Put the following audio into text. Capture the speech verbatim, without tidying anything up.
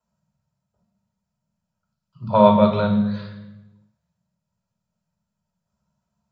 ভাবা পাগলা